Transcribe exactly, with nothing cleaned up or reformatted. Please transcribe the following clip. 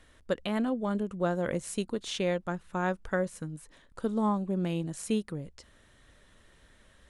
But Anna wondered whether a secret shared by five persons could long remain a secret.